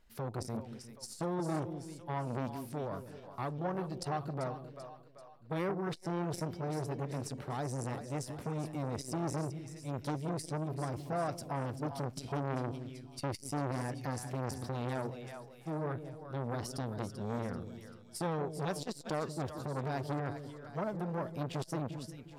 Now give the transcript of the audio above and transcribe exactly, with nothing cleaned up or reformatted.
focusing solely on week four. I wanted to talk about where we're seeing some players that have been surprises at this point in the season and give you some of my thoughts on if we continue to see that as things play out for the rest of the year. So let's just start with quarterback here. One of the more interesting